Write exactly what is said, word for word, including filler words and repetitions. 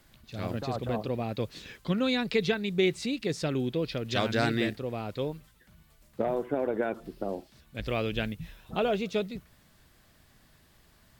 Ciao, ciao Francesco, ciao, ben trovato. Con noi anche Gianni Bezzi, che saluto. Ciao Gianni, ciao Gianni. Ben trovato. Ciao, ciao ragazzi, ciao. Ben trovato Gianni. Allora Ciccio, ti...